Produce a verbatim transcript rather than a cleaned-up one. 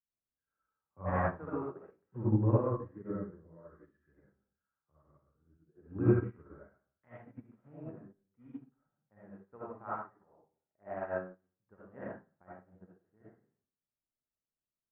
Uh, Absolutely. I would love to get under the water again uh, and live for that. And he became as deep and as philosophical as the men by the end of the series.